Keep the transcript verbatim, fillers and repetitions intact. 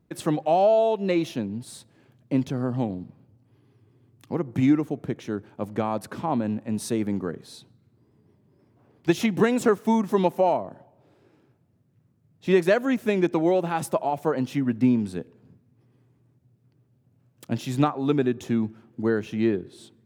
from all nations into her home. What a beautiful picture of God's common and saving grace. That she brings her food from afar. She takes everything that the world has to offer and she redeems it. And she's not limited to where she is.